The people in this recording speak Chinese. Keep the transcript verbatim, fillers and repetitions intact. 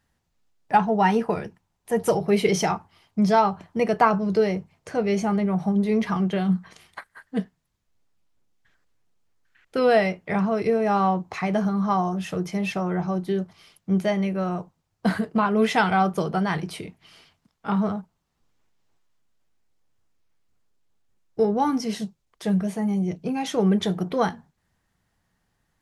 然后玩一会儿再走回学校。你知道那个大部队特别像那种红军长征，对，然后又要排得很好，手牵手，然后就你在那个马路上，然后走到那里去。然后我忘记是整个三年级，应该是我们整个段。